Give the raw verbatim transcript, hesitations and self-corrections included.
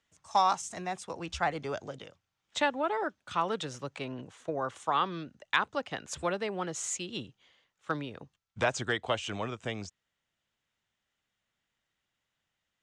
cost, and that's what we try to do at Ladue. Chad, what are colleges looking for from applicants? What do they want to see from you? That's a great question. One of the things